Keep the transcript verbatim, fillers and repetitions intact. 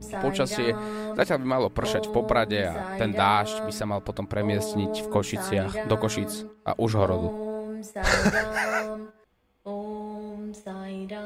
počasie. Zatiaľ by malo pršať v Poprade a ten dážď by sa mal potom premiestniť v Košiciach do Košíc a Užhorodu.